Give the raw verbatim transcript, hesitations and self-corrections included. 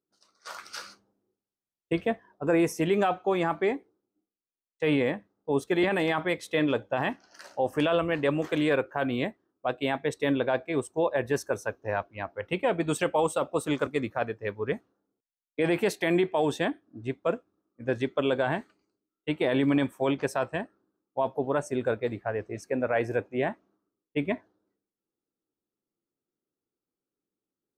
ठीक है। अगर ये सीलिंग आपको यहाँ पे चाहिए तो उसके लिए है ना यहाँ पे एक स्टैंड लगता है, और फिलहाल हमने डेमो के लिए रखा नहीं है, बाकी यहाँ पे स्टैंड लगा के उसको एडजस्ट कर सकते हैं आप यहाँ पे। ठीक है, अभी दूसरे पाउच आपको सील करके दिखा देते हैं पूरे। ये देखिए स्टैंडी पाउच है, जिपर इधर जिपर लगा है। ठीक है, एल्यूमिनियम फॉइल के साथ है, वो आपको पूरा सील करके दिखा देते हैं। इसके अंदर राइस रख दिया है। ठीक है,